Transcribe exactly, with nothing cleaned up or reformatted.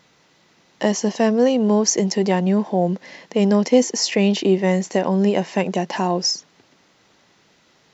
as the family moves into their new home they notice strange events that only affect their tiles